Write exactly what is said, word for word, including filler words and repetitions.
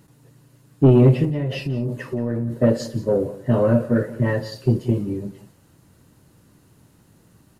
The International Touring Festival, however, has continued.